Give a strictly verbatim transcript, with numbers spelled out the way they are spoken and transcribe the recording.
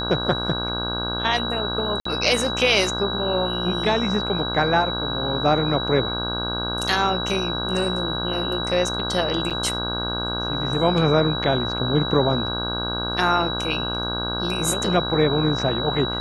Ah, no, como, ¿eso qué es? Como, Un mm, cáliz es como calar, como dar una prueba. ah, ok, no, no, no, nunca había escuchado el dicho. Si dice, vamos a dar un cáliz, como ir probando. Ah, ok, Una, listo. una prueba, un ensayo. Ok,